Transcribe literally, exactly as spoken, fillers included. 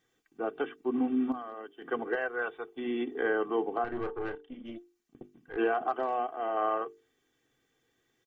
د تش په نوم چې کوم غیر ریاستي لوبغاړي ورته ویل کېږي یا هغه